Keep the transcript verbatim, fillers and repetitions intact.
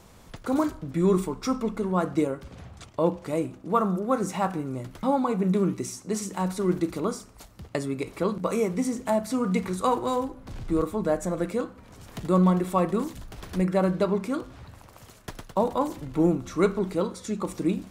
Come on, beautiful, triple kill right there. Okay, what am, what is happening, man? How am I even doing this? This is absolutely ridiculous. As we get killed, but yeah, this is absolutely ridiculous. Oh, oh, beautiful, that's another kill. Don't mind if I do. Make that a double kill. Oh, oh, boom, triple kill, streak of three.